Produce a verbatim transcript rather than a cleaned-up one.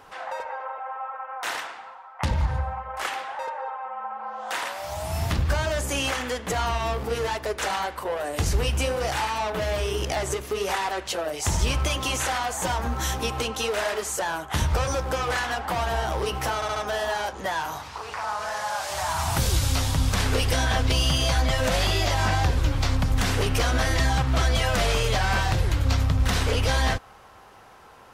Underdog, we like a dark horse. We do it our way, as if we had our choice. You think you saw something, you think you heard a sound. Go look around the corner, we coming up now. We coming up now. We gonna be on your radar. We coming up on your radar. We gonna